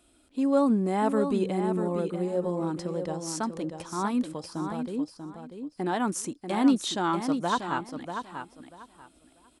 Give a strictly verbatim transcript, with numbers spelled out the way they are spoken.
He will never be any more agreeable until he does something kind for somebody, and I don't see any chance of that happening.